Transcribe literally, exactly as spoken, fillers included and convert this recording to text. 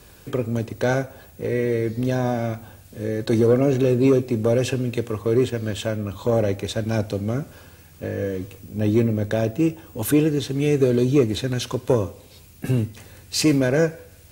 Πραγματικά ε, μια, ε, το γεγονός δηλαδή ότι μπορέσαμε και προχωρήσαμε σαν χώρα και σαν άτομα ε, να γίνουμε κάτι, οφείλεται σε μια ιδεολογία και σε ένα σκοπό. Σήμερα